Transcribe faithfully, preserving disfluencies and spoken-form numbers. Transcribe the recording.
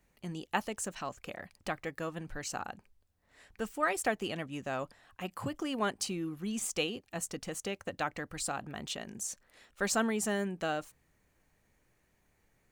in the ethics of healthcare, Doctor Govind Persad. Before I start the interview, though, I quickly want to restate a statistic that Doctor Persad mentions. For some reason, the